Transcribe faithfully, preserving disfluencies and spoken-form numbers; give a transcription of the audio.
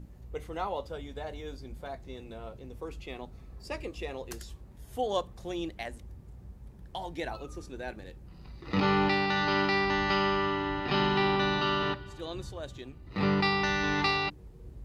But for now, I'll tell you that is, in fact, in, uh, in the first channel. Second channel is full up clean as all get out. Let's listen to that a minute. Still on the Celestion.